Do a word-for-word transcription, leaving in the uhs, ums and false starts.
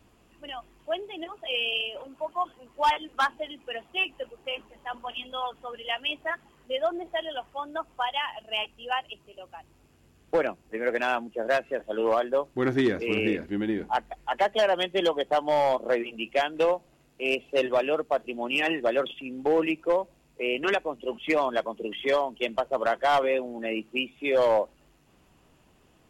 Bueno, cuéntenos eh, un poco cuál va a ser el proyecto que ustedes están poniendo sobre la mesa, de dónde salen los fondos para reactivar este local. Bueno, primero que nada, muchas gracias, saludo Aldo. Buenos días, eh, buenos días, bienvenido. Acá, acá claramente lo que estamos reivindicando es el valor patrimonial, el valor simbólico, eh, no la construcción, la construcción, quien pasa por acá ve un edificio